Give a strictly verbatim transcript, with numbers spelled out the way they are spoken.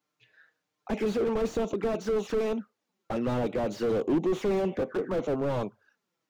I consider myself a Godzilla fan. I'm not a Godzilla Uber fan, but correct me if I'm wrong.